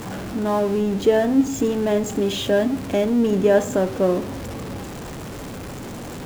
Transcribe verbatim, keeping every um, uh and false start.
Norwegian Seamen's Mission and Media Circle.